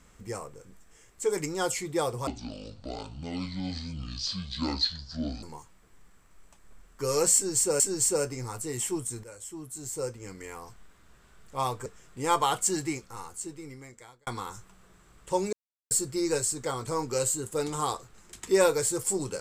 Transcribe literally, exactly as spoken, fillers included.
掉的。这个零要去掉的话怎么办？那就是你自己要去做什么？格式设置设定哈，这里数值的数字设定有没有？啊，你要把它制定啊，制定里面给它干嘛？通用是第一个是干嘛？通用格式分号，第二个是负的，